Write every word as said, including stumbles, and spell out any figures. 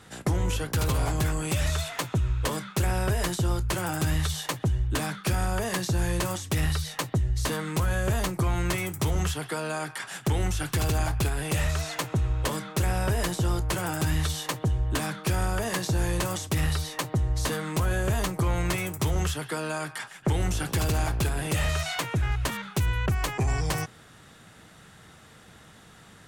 Boom shakalaka, oh yes. Otra vez, otra vez. La cabeza y los pies se mueven con mi boom shakalaka, boom shakalaka, yes. Otra vez, otra vez. La cabeza y los pies se mueven con mi boom shakalaka, boom shakalaka, yes.